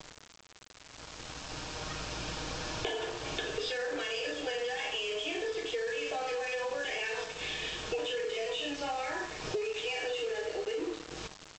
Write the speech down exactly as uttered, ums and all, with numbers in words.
Sir, my name is Linda, and Campus Security is on their way over to ask what your intentions are. We can't let you in the building.